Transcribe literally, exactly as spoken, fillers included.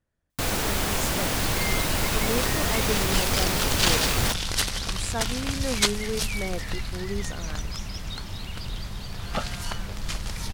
Ebony had done before, and suddenly Nahoon fled before his eyes.